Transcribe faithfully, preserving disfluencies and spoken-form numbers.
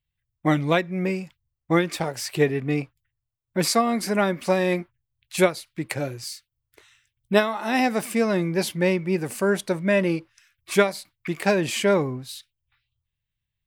or enlightened me, or intoxicated me, or songs that I'm playing just because. Now, I have a feeling this may be the first of many just because shows.